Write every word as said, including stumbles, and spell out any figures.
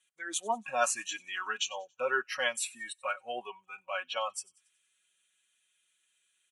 There is one passage in the original better transfused by Oldham than by Johnson.